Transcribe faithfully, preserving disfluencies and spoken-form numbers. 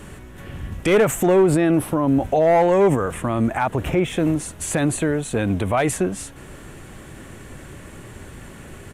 Data flows in from all over, from applications, sensors, and devices.